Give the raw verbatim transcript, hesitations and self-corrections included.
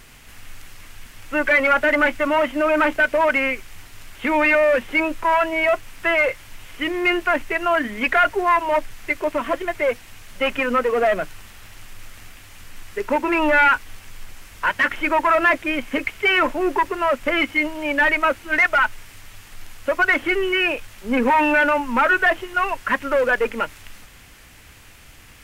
数回にわたりまして申し述べました通り、中庸信仰によって神民としての自覚を持ってこそ初めてできるのでございます。で、国民が私心なき積世報告の精神になりますれば、そこで真に日本画の丸出しの活動ができます。